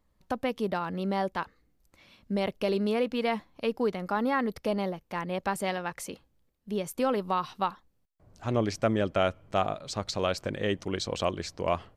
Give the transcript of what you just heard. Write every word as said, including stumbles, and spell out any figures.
Pegidaan nimeltä. Merkelin mielipide ei kuitenkaan jäänyt kenellekään epäselväksi. Viesti oli vahva. Hän oli sitä mieltä, että saksalaisten ei tulisi osallistua